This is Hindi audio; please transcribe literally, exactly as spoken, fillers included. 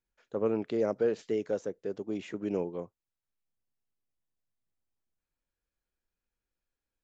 तो अपन उनके यहाँ पे स्टे कर सकते हैं, तो कोई इश्यू भी ना होगा।